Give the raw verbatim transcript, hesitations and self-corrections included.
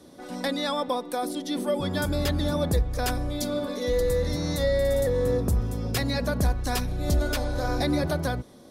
Any hour boka suji fro winyame any hour deka. Yeah, yeah. Any atata, any atata.